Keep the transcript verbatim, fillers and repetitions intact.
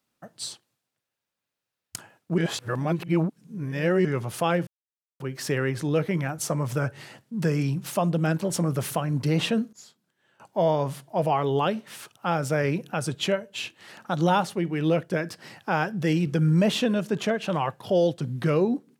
With your monthly area of a five-week series looking at some of the the fundamentals, some of the foundations of of our life as a as a church. And last week we looked at uh, the the mission of the church and our call to go